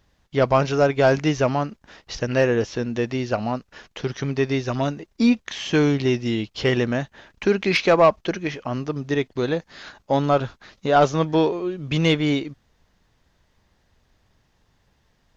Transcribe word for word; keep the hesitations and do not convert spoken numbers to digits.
Yabancılar geldiği zaman işte nerelisin dediği zaman, Türk'üm dediği zaman ilk söylediği kelime Türk iş kebap, Türk iş, anladım direkt böyle. Onlar ya aslında bu bir nevi